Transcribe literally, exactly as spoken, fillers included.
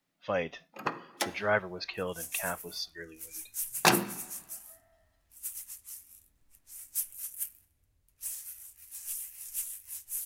fight, the driver was killed and Cap was severely wounded.